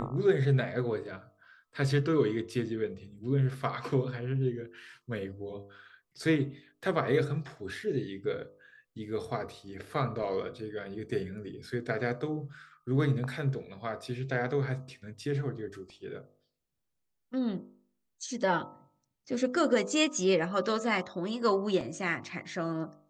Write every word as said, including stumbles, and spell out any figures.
无论是哪个国家，它其实都有一个阶级问题，无论是法国还是这个美国，所以他把一个很普世的一个一个话题放到了这个一个电影里，所以大家都，如果你能看懂的话，其实大家都还挺能接受这个主题的。嗯，是的，就是各个阶级，然后都在同一个屋檐下产生